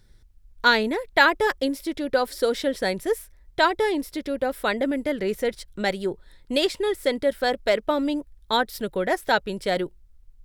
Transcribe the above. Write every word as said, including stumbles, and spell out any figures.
ఆయన Tata institute of social sciences, Tata institute of fundamental research మరియు national centre for performing ఆర్ట్స్ను కూడా స్థాపించారు.